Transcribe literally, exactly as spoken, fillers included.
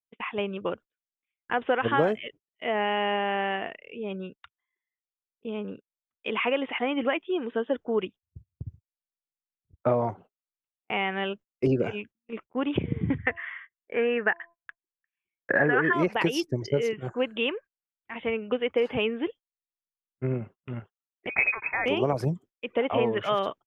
سحلاني برضه. أنا بصراحة والله؟ آآ يعني يعني الحاجة اللي سحلاني دلوقتي مسلسل كوري. آه. أنا ال إيه بقى؟ ال الكوري إيه بقى؟ أيوه إيه بصراحة إيه باعيد قصة المسلسل آآ ده؟ Squid Game عشان الجزء التالت هينزل. إمم، إمم. والله العظيم؟ التالت آه هينزل شُفته. آه.